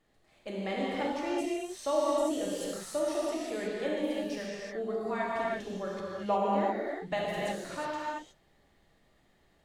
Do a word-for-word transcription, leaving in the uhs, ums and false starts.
In many countries, solvency of social security in the future will require people to work longer, benefits are cut,